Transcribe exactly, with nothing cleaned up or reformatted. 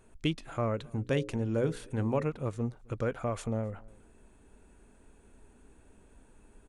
Beat hard and bake in a loaf in a moderate oven about half an hour.